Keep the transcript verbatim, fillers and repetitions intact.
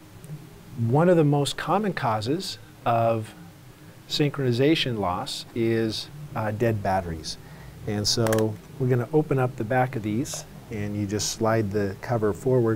One of the most common causes of synchronization loss is uh, dead batteries. And so we're going to open up the back of these, and you just slide the cover forward.